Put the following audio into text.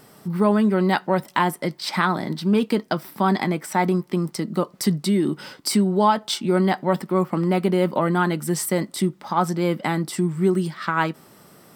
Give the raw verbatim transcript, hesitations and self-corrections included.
growing your net worth as a challenge. Make it a fun and exciting thing to go to do, to watch your net worth grow from negative or non-existent to positive and to really high.